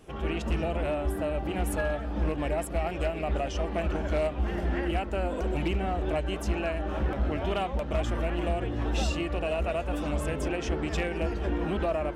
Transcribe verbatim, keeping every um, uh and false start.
Turiștilor să vină să îl urmărească an de an la Brașov, pentru că, iată, îmbină tradițiile, cultura brașovenilor și totodată arată frumusețile și obiceiurile nu doar